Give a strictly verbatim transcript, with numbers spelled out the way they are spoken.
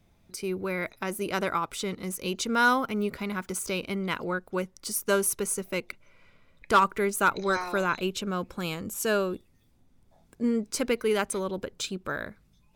to, whereas the other option is H M O, and you kind of have to stay in network with just those specific doctors that work wow. for that H M O plan. So typically that's a little bit cheaper.